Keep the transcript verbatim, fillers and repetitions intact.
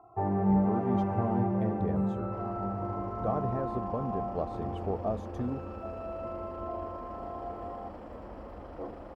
You heard his cry and answered. God has abundant blessings for us too.